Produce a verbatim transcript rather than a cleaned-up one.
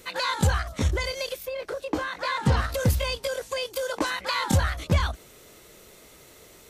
Now drop, let a nigga see the cookie pop. Now drop, do the snake, do the freak, do the wop. Now drop, yo.